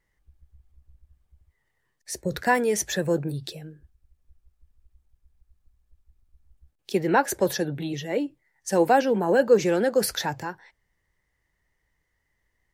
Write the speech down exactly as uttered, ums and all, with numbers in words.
Spotkanie z przewodnikiem. Kiedy Max podszedł bliżej, zauważył małego zielonego skrzata